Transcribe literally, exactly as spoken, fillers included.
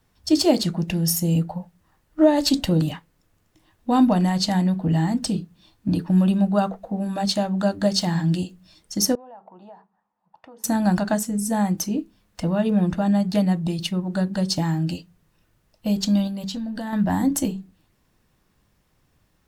Kiki ekikutuuseeko? Lwaki tolya? Wambwa n'akyanukula nti, ndi ku mulimu gwa kukuuma kya bugagga kyange. Sisobola kulya okutuusa nga nkakasizza nti tewali muntu anajja nabba eky'obugagga kyange. Ekinyonyi ne kimugamba nti,